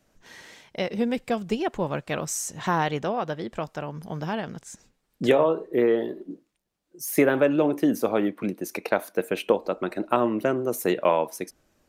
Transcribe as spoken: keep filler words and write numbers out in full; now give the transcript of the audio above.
Hur mycket av det påverkar oss här idag där vi pratar om, om det här ämnet? Ja, eh, sedan väldigt lång tid så har ju politiska krafter förstått att man kan använda sig av sex